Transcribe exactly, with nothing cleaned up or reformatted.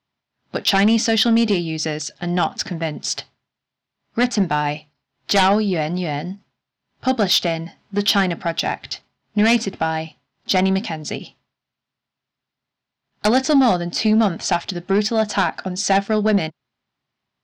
But Chinese social media users are not convinced. Written by Zhao Yuanyuan. Published in The China Project. Narrated by Jenny Mackenzie. A little more than two months after the brutal attack on several women